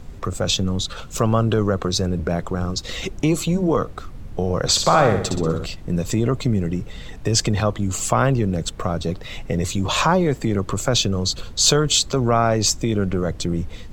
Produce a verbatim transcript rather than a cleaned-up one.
professionals from underrepresented backgrounds. If you work or aspire to work in the theater community, this can help you find your next project. And if you hire theater professionals, search the Rise Theater Directory